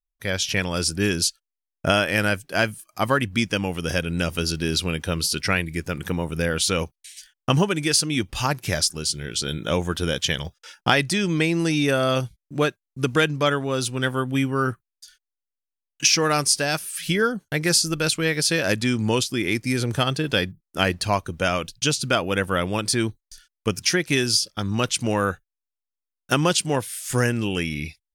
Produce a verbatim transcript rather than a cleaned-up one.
podcast channel as it is. Uh, and I've I've I've already beat them over the head enough as it is when it comes to trying to get them to come over there. So I'm hoping to get some of you podcast listeners and over to that channel. I do mainly uh, what the bread and butter was whenever we were short on staff here, I guess is the best way I can say it. I do mostly atheism content. I I talk about just about whatever I want to, but the trick is I'm much more I'm much more friendly